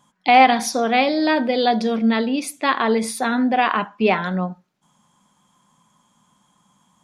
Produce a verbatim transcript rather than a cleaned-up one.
Era sorella della giornalista Alessandra Appiano.